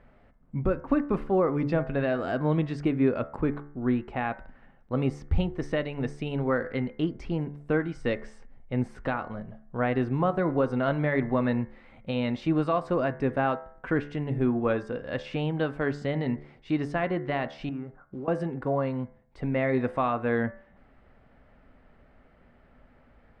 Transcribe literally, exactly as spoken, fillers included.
But quick before we jump into that, let me just give you a quick recap. Let me paint the setting, the scene. We're in eighteen thirty-six in Scotland, right? His mother was an unmarried woman, and she was also a devout Christian who was ashamed of her sin, and she decided that she wasn't going to marry the father